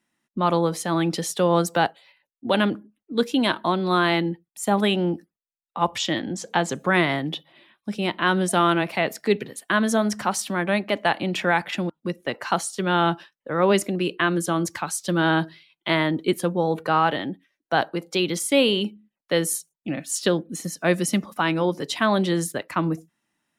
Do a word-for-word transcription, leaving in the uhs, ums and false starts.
model of selling to stores, but when I'm looking at online selling options as a brand, looking at Amazon, okay, it's good, but it's Amazon's customer. I don't get that interaction with, with the customer. They're always going to be Amazon's customer, and it's a walled garden. But with D two C, there's, you know, still, this is oversimplifying all of the challenges that come with